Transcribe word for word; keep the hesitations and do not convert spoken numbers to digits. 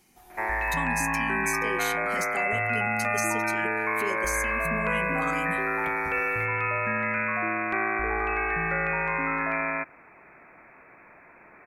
Thomastown station has direct link to the city via the South Morang Line.